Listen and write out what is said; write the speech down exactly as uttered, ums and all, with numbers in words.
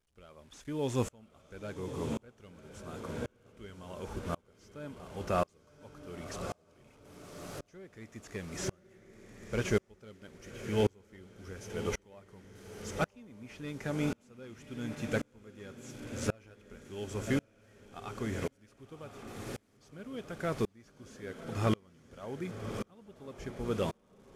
Správam s filozofom a pedagógom Petrom Rusnákom. Tu je malá ochutnávka z tém a otázok, o ktorých sme hovorili. Čo je kritické myslenie? Prečo je potrebné učiť filozofiu už aj stredoškolákom? S akými myšlienkami sa dajú študenti tak povediac zažať pre filozofiu a ako ich rozdiskutovať? Smeruje takáto diskusia k odhaľovaniu pravdy, alebo to lepšie povedal